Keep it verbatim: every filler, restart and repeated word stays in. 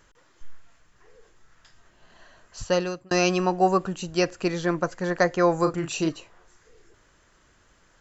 салют но я не могу выключить детский режим подскажи как его выключить